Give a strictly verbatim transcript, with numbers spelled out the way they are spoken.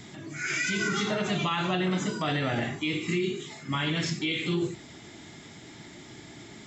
ठीक उसी तरह से बाद वाले में से पहले वाला है ए थ्री माइनस ए टू